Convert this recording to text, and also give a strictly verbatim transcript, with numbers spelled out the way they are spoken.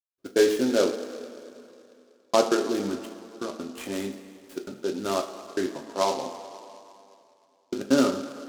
motivation that moderately mature on change, but not free from problems. To him,